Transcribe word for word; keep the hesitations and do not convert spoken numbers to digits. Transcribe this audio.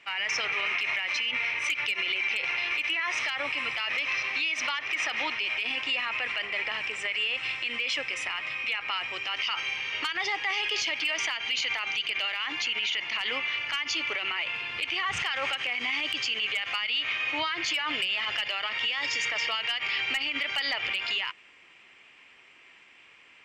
बारह सौ रोम के प्राचीन सिक्के मिले थे। इतिहासकारों के मुताबिक ये इस बात के सबूत देते हैं कि यहाँ पर बंदरगाह के जरिए इन देशों के साथ व्यापार होता था। माना जाता है कि छठी और सातवीं शताब्दी के दौरान चीनी श्रद्धालु कांचीपुरम आए। इतिहासकारों का कहना है कि चीनी व्यापारी हुआन चियांग ने यहाँ का दौरा किया, जिसका स्वागत महेंद्र पल्लव ने किया।